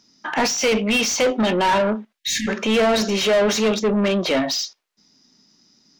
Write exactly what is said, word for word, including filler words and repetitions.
a ser bisetmanal, sortia els dijous i els diumenges.